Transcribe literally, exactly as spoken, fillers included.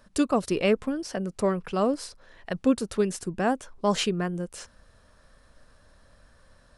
took off the aprons and the torn clothes, and put the twins to bed while she mended.